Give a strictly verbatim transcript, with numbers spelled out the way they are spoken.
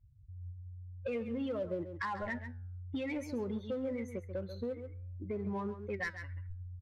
El río del Abra tiene su origen en el sector sur del monte Dakar.